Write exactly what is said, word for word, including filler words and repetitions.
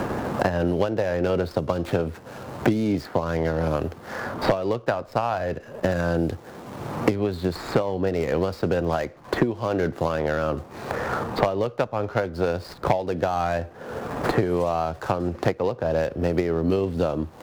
And one day I noticed a bunch of bees flying around. So I looked outside, and it was just so many. It must have been like two hundred flying around. So I looked up on Craigslist, called a guy to uh, come take a look at it, maybe remove them.